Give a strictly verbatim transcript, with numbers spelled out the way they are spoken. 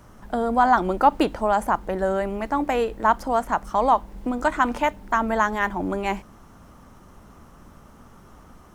เออวันหลังมึงก็ปิดโทรศัพท์ไปเลยมึงไม่ต้องไปรับโทรศัพท์เขาหรอกมึงก็ทำแค่ตามเวลางานของมึงไง